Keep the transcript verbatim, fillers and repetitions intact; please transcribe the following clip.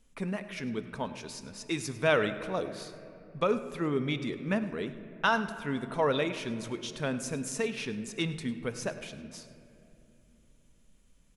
Connection with consciousness is very close, both through immediate memory and through the correlations which turn sensations into perceptions.